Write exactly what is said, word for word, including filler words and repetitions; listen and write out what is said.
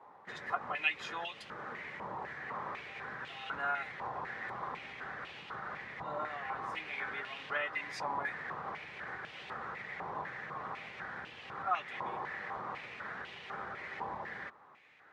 Just cut my night short. And uh, uh, I think I'm going to be around Reading somewhere. I'll do it.